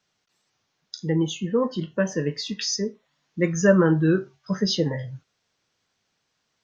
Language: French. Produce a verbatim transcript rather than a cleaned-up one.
L'année suivante, il passe avec succès l'examen de professionnel.